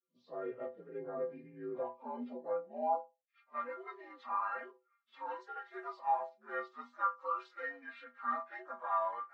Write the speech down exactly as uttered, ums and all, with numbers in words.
site at pivoting out of E D U dot com to learn more. But in the meantime, Tom's going to kick us off with just the first thing you should kind of think about